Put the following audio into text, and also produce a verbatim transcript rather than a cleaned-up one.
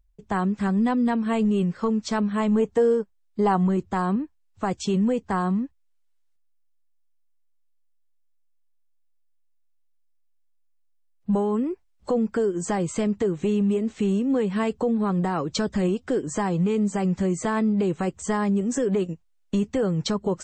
tám tháng năm năm hai nghìn không trăm hai mươi tư là mười tám và chín mươi tám. bốn. Cung cự giải xem tử vi miễn phí mười hai cung hoàng đạo cho thấy cự giải nên dành thời gian để vạch ra những dự định, ý tưởng cho cuộc